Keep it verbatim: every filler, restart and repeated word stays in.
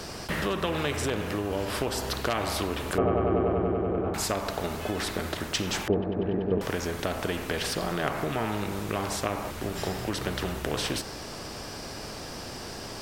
Vă dau un exemplu. Au fost cazuri că am lansat concurs pentru cinci posturi, au prezentat trei persoane, acum am lansat un concurs pentru un post și